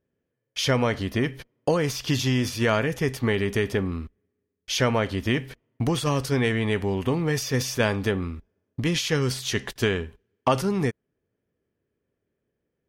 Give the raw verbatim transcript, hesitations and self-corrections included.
Şam'a gidip o eskiciyi ziyaret etmeli dedim. Şam'a gidip bu zatın evini buldum ve seslendim. Bir şahıs çıktı. Adın ne?